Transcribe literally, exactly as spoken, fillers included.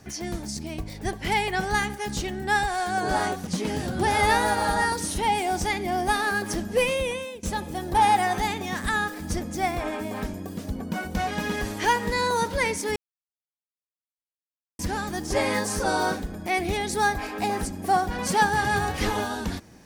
To escape the pain of life that you know, life that you when all else fails and you long to be something better than you are today. I know a place where it's called the dance floor, and here's what it's for. So come